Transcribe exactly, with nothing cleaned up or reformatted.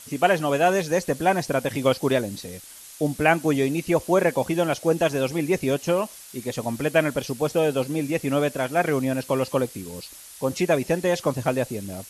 Principales novedades de este plan estratégico escurialense. Un plan cuyo inicio fue recogido en las cuentas de dos mil dieciocho y que se completa en el presupuesto de dos mil diecinueve tras las reuniones con los colectivos. Conchita Vicente es concejal de Hacienda.